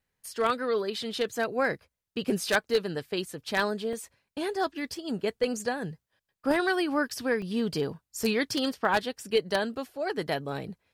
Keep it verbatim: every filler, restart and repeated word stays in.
Stronger relationships at work, be constructive in the face of challenges, and help your team get things done. Grammarly works where you do, so your team's projects get done before the deadline.